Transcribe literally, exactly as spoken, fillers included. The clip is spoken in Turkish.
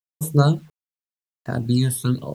Aslında yani biliyorsun